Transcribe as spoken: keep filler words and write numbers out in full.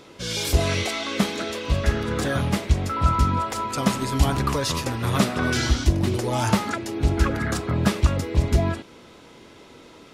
Yeah. Time to get some mind the question and the hunt. Wonder why.